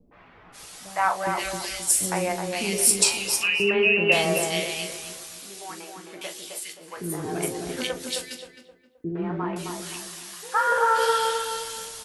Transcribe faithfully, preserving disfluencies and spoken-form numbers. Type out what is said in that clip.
That was I had Tuesday morning. Am I?